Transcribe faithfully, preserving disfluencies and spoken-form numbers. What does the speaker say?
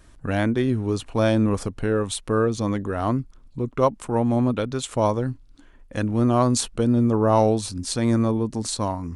Randy, who was playing with a pair of spurs on the ground, looked up for a moment at his father and went on spinning the rowels and singing a little song.